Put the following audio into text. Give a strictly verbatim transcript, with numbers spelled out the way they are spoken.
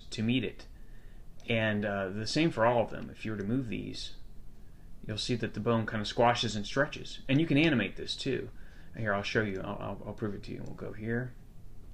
to meet it. And uh, the same for all of them. If you were to move these, you'll see that the bone kind of squashes and stretches. And you can animate this too. Here, I'll show you. I'll, I'll, I'll prove it to you. We'll go here.